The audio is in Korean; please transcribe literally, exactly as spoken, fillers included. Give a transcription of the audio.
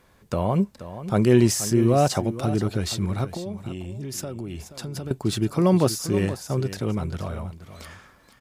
반겔리스와 작업하기로 결심을 하고 이 천사백구십이 컬럼버스의 사운드 트랙을 만들어요.